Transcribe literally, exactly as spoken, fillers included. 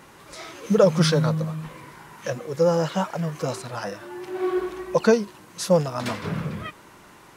بدأ كل شيء هذا يعني وده راح أنا وده صراحة أوكي شلون نغنى